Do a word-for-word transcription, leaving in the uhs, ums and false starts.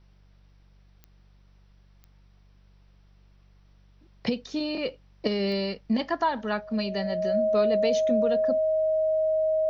Peki, eee, ne kadar bırakmayı denedin? Böyle beş gün bırakıp